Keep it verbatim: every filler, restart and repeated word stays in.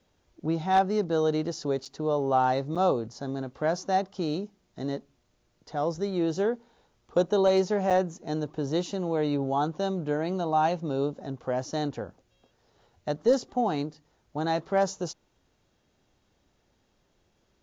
we have the ability to switch to a live mode. So I'm going to press that key, and it tells the user, put the laser heads in the position where you want them during the live move and press enter. At this point, when I press the